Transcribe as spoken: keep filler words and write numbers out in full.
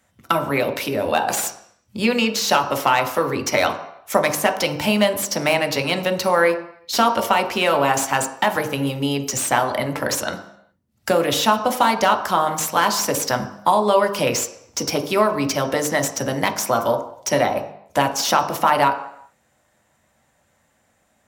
A real P O S. You need Shopify for retail. From accepting payments to managing inventory, Shopify P O S has everything you need to sell in person. Go to shopify.com slash system, all lowercase, to take your retail business to the next level today. That's Shopify dot com.